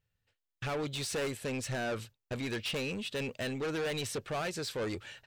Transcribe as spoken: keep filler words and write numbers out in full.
how would you say things have, have either changed, and, and were there any surprises for you?